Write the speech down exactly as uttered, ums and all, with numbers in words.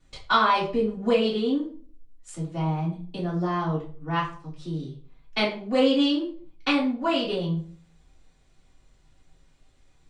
"I've been waiting," said Van, in a loud, wrathful key, "and waiting, and waiting."